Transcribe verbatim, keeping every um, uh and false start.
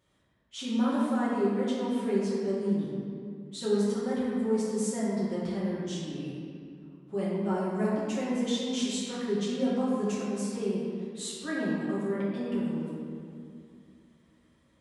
She modified the original phrase of Bellini so as to let her voice descend to the tenor G. When, by a rapid transition, she struck the G above the triple stave, springing over an interval of